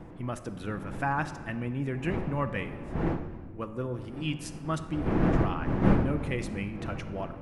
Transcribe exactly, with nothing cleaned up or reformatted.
He must observe a fast and may neither drink nor bathe. What little he eats must be dry, in no case may he touch water.